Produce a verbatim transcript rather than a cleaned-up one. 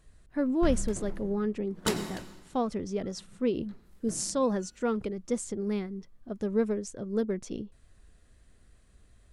Her voice was like a wandering thing that falters yet is free, whose soul has drunk in a distant land of the rivers of liberty.